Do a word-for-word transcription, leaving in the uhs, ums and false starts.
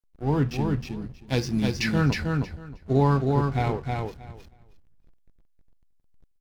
origin, origin as an eternal, eternal or, or power. power.